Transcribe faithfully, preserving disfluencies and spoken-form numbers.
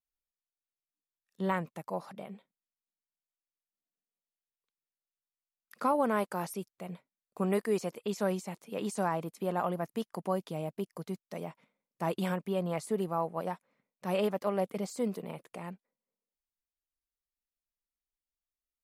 Länttä kohden. Kauan aikaa sitten, kun nykyiset isoisät ja isoäidit vielä olivat pikkupoikia ja pikkutyttöjä, tai ihan pieniä sylivauvoja, tai eivät olleet edes syntyneetkään.